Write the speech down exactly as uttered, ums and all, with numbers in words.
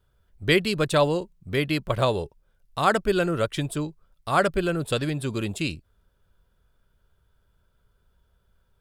బేటీ బచావో, బేటీ పఢావో, ఆడపిల్లను రక్షించు, ఆడపిల్లను చదివించు గురించి